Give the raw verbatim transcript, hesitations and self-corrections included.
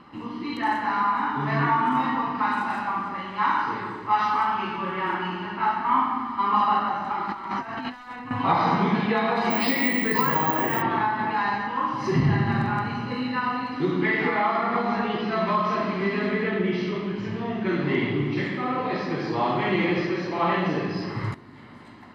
Tutti da dama, verranno toccata compagnia, Pasquale e Goliani, no? Amava abbastanza. Ma lui ti ha successo in questo momento? Sì. Tu per la cosa di questa bozza ti vede avere il misto, tu non cantevi. C'è quello che è spesso, a venire spesso a